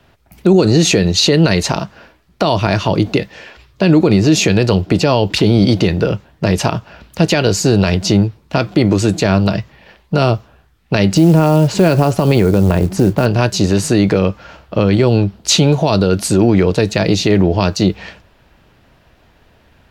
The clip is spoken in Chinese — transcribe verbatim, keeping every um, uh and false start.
如果你是选鲜奶茶，倒还好一点，但如果你是选那种比较便宜一点的奶茶，它加的是奶精，它并不是加奶。那奶精它虽然它上面有一个奶字，但它其实是一个呃用氢化的植物油再加一些乳化剂，